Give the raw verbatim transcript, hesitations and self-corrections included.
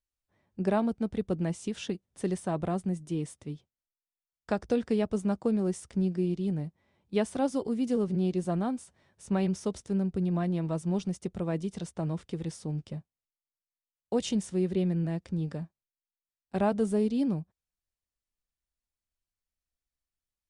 грамотно преподносивший целесообразность действий. Как только я познакомилась с книгой Ирины, я сразу увидела в ней резонанс с моим собственным пониманием возможности проводить расстановки в рисунке. Очень своевременная книга. Рада за Ирину.